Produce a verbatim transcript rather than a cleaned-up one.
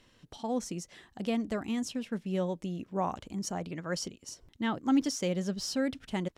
policies, again, their answers reveal the rot inside universities. Now, let me just say, it is absurd to pretend